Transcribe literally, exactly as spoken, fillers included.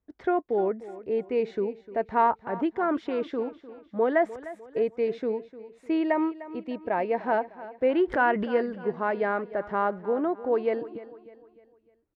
arthropods एतेषु तथा अधिकांशेषु molluscs एतेषु सीलम् इति प्रायः पेरिकार्डियल् गुहायां तथा गोनोकोएल्